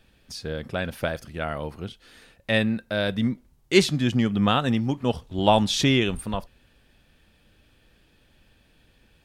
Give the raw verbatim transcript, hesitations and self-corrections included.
Het is uh, een kleine vijftig jaar overigens. En uh, die is dus nu op de maan en die moet nog lanceren vanaf